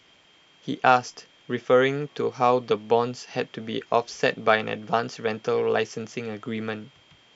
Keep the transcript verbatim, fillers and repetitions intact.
he asked, referring to how the bonds had to be offset by an advanced rental licensing agreement.